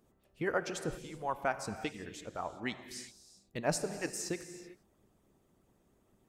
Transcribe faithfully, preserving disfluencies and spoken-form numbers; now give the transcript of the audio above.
Here are just a few more facts and figures about reefs. An estimated six